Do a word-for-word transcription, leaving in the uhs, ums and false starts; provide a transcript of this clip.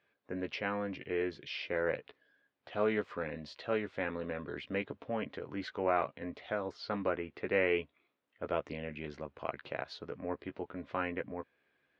then the challenge is share it. Tell your friends, tell your family members, make a point to at least go out and tell somebody today about the Energy is Love podcast so that more people can find it, more